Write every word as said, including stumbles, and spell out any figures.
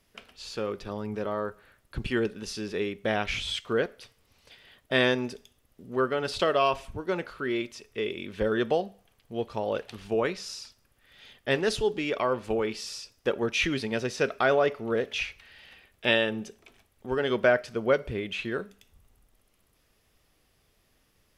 So telling that our computer that this is a bash script. And we're going to start off, we're going to create a variable. We'll call it voice. And this will be our voice that we're choosing. As I said, I like rich. And we're going to go back to the web page here.